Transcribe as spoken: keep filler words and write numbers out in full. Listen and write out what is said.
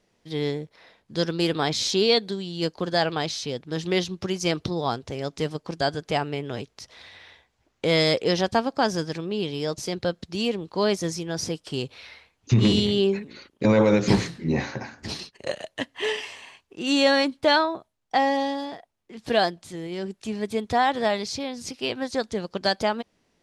eh, dormir mais cedo e acordar mais cedo. Mas mesmo, por exemplo, ontem ele teve acordado até à meia-noite. Eh, eu já estava quase a dormir e ele sempre a pedir-me coisas e não sei quê. E, Ele é bué da fofinha. e eu então, ah, pronto, eu estive a tentar dar as cenas, não sei o quê, mas ele teve acordado até à